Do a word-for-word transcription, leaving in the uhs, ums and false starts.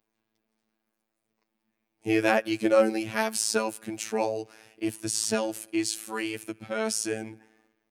Hear that? You can only have self-control if the self is free, if the person